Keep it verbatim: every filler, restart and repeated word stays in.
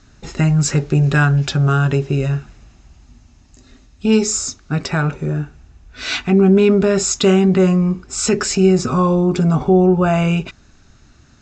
things have been done to Marivia. Yes, I tell her, and remember standing six years old in the hallway